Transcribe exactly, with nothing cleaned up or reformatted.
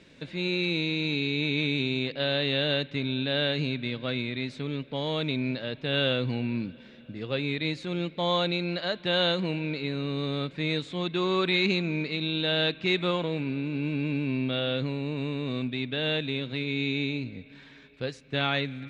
في آيات الله بغير سلطان أتاهم بغير سلطان أتاهم إن في صدورهم إلا كبر ما هم ببالغيه فاستعذ